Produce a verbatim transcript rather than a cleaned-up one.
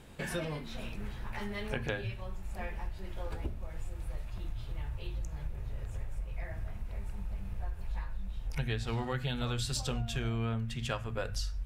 It's a little change, and then we'll okay. be able to start actually building courses that teach, you know, Asian languages or say Arabic or something. That's a challenge. Okay, so we're working on another system to um, teach alphabets.